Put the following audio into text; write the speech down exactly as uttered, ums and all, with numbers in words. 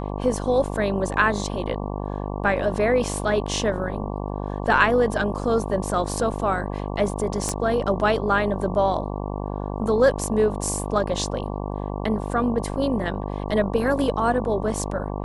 His whole frame was agitated by a very slight shivering. The eyelids unclosed themselves so far as to display a white line of the ball. The lips moved sluggishly, and from between them, in a barely audible whisper,